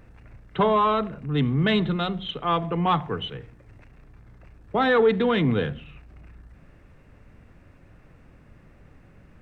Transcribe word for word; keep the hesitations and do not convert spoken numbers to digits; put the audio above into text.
toward the maintenance of democracy. Why are we doing this?